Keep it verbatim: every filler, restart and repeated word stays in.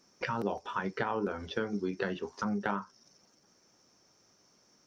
卡樂派膠量將會繼續增加